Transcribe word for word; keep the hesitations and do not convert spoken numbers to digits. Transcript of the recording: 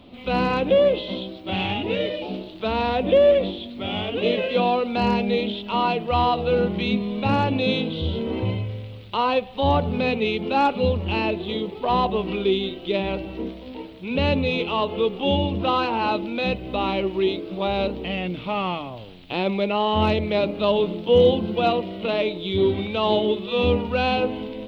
Spanish, Spanish, Spanish, Spanish. If you're mannish, I'd rather be Spanish. I've fought many battles, as you probably guessed. Many of the bulls I have met by request. And how? And when I met those bulls, well, say you know the rest.